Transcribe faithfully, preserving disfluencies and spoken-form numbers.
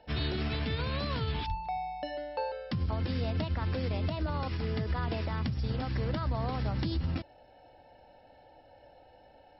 怯えて隠れても疲れた白黒モード必須